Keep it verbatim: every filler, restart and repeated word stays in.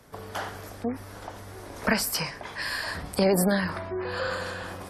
Прости, я ведь знаю.